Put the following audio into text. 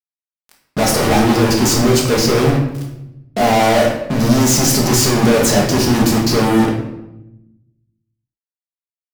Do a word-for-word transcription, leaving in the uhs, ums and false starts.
Was doch lange nicht als Gesundheitssprecherin. Äh, wie siehst du das so in der zeitlichen Entwicklung?